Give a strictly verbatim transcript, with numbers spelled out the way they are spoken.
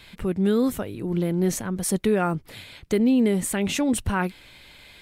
på et møde for E U-landenes ambassadører. Den niende sanktionspakke